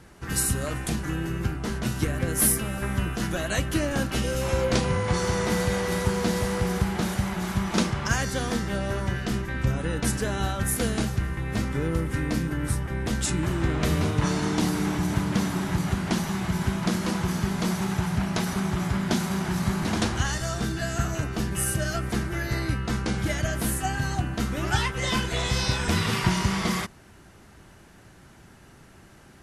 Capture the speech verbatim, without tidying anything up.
myself to brew, get a song, but I can't hear. I don't know, but it starts a reviews to know. I don't know, myself to brew, get a song, but I can't hear.